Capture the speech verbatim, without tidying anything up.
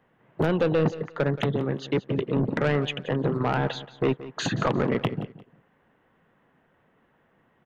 Nonetheless, it currently remains deeply entrenched in the Myers-Briggs community.